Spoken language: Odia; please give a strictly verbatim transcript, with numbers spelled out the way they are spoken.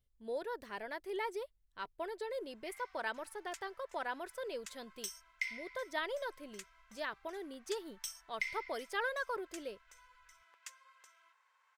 ମୋର ଧାରଣା ଥିଲା ଯେ ଆପଣ ଜଣେ ନିବେଶ ପରାମର୍ଶଦାତାଙ୍କ ପରାମର୍ଶ ନେଉଛନ୍ତି, ମୁଁ ତ ଜାଣି ନଥିଲି ଯେ ଆପଣ ନିଜେ ହିଁ ଅର୍ଥ ପରିଚାଳନା କରୁଥିଲେ!